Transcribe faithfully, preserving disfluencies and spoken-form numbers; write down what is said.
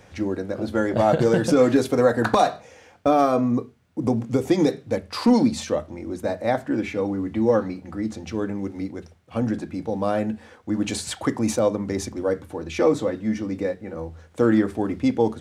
Jordan. That was very popular. So just for the record, but um, the the thing that that truly struck me was that after the show we would do our meet and greets, and Jordan would meet with hundreds of people. Mine, we would just quickly sell them basically right before the show. So I'd usually get you know thirty or forty people because